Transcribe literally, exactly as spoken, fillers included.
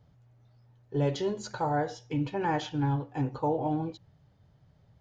Legends Cars International and co-owns